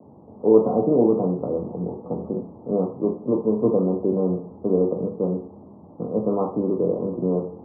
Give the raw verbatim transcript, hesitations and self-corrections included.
overtime. I think overtime is like almost constant. You know, look, look into the maintenance, look at the technicians, S M R T, look at the engineers.